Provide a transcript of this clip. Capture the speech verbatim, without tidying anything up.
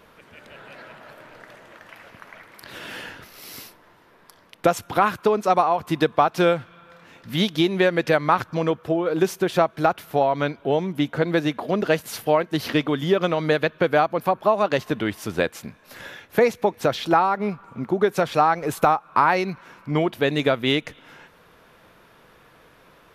Das brachte uns aber auch die Debatte, wie gehen wir mit der Macht monopolistischer Plattformen um? Wie können wir sie grundrechtsfreundlich regulieren, um mehr Wettbewerb und Verbraucherrechte durchzusetzen? Facebook zerschlagen und Google zerschlagen ist da ein notwendiger Weg.